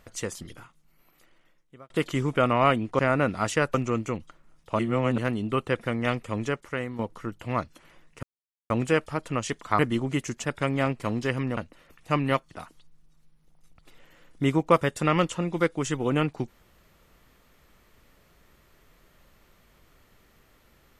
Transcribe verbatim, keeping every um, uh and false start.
같이 했습니다. 이 밖에 기후변화와 인권 제한은 아시아 선전 중 더 유명한 인도태평양 경제 프레임워크를 통한 경제 파트너십 강화 미국이 주최 평양 경제협력한 협력이다. 미국과 베트남은 천구백구십오 년 국